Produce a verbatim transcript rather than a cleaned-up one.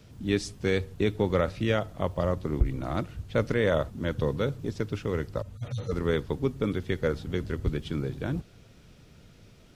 este ecografia aparatului urinar și a treia metodă este tușeul rectal. Asta trebuie făcut pentru fiecare subiect trecut de cincizeci de ani.